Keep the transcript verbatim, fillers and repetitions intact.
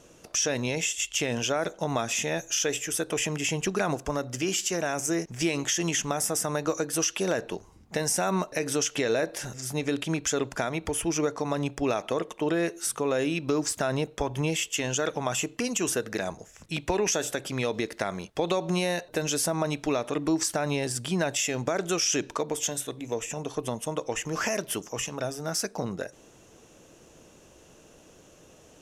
przenieść ciężar o masie sześćset osiemdziesiąt gramów, ponad dwieście razy większy niż masa samego egzoszkieletu. Ten sam egzoszkielet z niewielkimi przeróbkami posłużył jako manipulator, który z kolei był w stanie podnieść ciężar o masie pięćset gramów i poruszać takimi obiektami. Podobnie tenże sam manipulator był w stanie zginać się bardzo szybko, bo z częstotliwością dochodzącą do ośmiu herców, osiem razy na sekundę.